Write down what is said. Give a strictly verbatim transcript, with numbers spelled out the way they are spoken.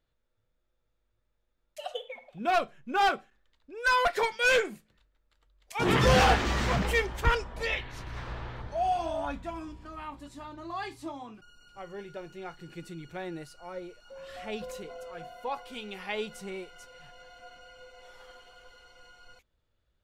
No! No! No! I can't move! I'm fucking cunt bitch! Oh, I don't know how to turn the light on! I really don't think I can continue playing this. I hate it. I fucking hate it.